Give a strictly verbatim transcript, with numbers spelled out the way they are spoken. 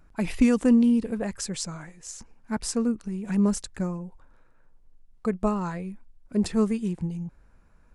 I feel the need of exercise. Absolutely, I must go. Goodbye until the evening.